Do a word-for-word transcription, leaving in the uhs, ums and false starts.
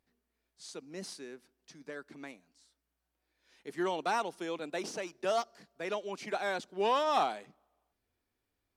submissive to their commands. If you're on a battlefield and they say duck, they don't want you to ask, why?